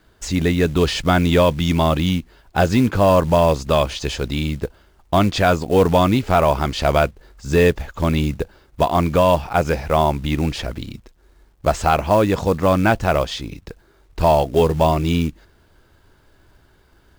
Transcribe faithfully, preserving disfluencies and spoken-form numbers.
وسیله دشمن یا بیماری از این کار باز داشته شدید، آنچه از قربانی فراهم شود ذبح کنید و آنگاه از احرام بیرون شوید و سرهای خود را نتراشید تا قربانی